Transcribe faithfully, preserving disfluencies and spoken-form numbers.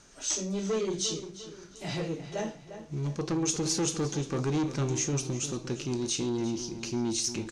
что не вылечить грипп, да? Ну, потому что все, что типа грипп, там еще что-то, такие лечения химические.